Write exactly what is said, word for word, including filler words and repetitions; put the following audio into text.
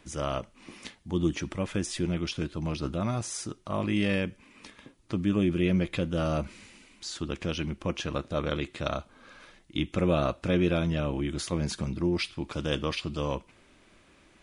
za buduću profesiju nego što je to možda danas, ali je to bilo i vrijeme kada su, da kažem, i počela ta velika i prva previranja u jugoslovenskom društvu, kada je došlo do